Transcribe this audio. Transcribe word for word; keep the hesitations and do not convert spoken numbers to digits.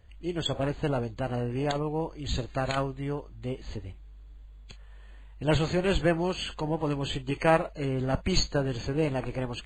y nos aparece la ventana de diálogo insertar audio de C D. En las opciones vemos cómo podemos indicar eh, la pista del C D en la que queremos